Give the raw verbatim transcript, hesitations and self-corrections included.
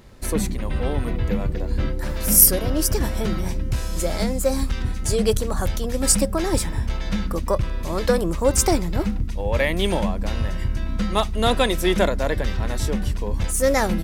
組織のホームってわけだ。それにしては変ね。全然銃撃もハッキングもしてこないじゃない。ここ本当に無法地帯なの？俺にもわかんねえ。ま、中に着いたら誰かに話を聞こう。素直に